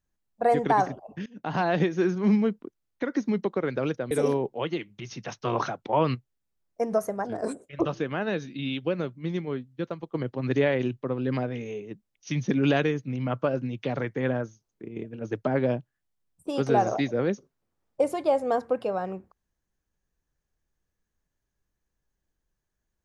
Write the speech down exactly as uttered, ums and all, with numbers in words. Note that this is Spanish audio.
Yo creo que sí. Rentable. Ajá, es, es muy, creo que es muy poco rentable también. Sí, Pero, oye, visitas todo Japón en dos eh, semanas. en dos semanas y bueno, mínimo, yo tampoco me pondría el problema de sin celulares, ni mapas, ni carreteras eh, de las de paga, Sí, cosas claro. así, ¿sabes? Eso ya es más porque van